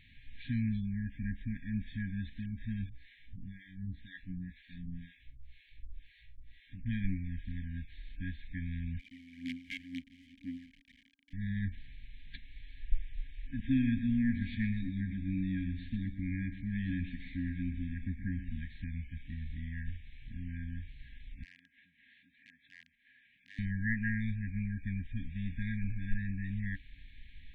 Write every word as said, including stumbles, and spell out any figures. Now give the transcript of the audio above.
So the work that I put into this delta uh, looks like a mix of uh, completely modified. It's basically uh, it's a, it's a large machine, a lot larger than the uh, stock one, forty-eight inch extrusions that I can print to like seven fifty a year. Uh, uh, right now I've been working to put the diamond high end in here.